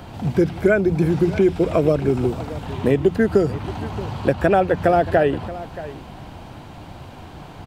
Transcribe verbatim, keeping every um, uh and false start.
de grandes difficultés pour avoir de l'eau. Mais depuis que le canal de Kalakaï